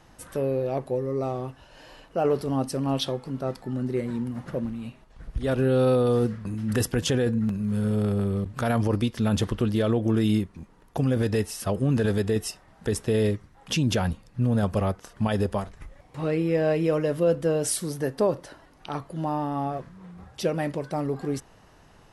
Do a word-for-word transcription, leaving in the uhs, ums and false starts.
Acolo la, la lotul național și-au cântat cu mândrie imnul României. Iar despre cele care am vorbit la începutul dialogului, cum le vedeți sau unde le vedeți peste cinci ani, nu neapărat mai departe? Păi eu le văd sus de tot. Acum cel mai important lucru